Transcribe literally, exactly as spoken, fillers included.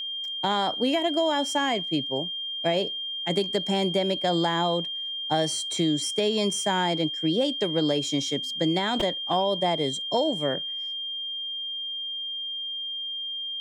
Uh, we got to go outside, people, right? I think the pandemic allowed us to stay inside and create the relationships. But now that all that is over,